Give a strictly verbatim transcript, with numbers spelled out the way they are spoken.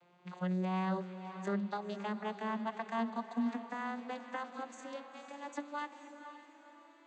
คนแล้วจนต้องมีการประกาศมาตรการควบคุมต่างๆในตามความเสี่ยงในแต่ละจังหวัด